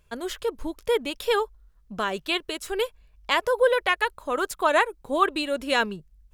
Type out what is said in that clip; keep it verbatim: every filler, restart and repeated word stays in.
মানুষকে ভুগতে দেখেও বাইকের পেছনে এতগুলো টাকা খরচ করার ঘোর বিরোধী আমি।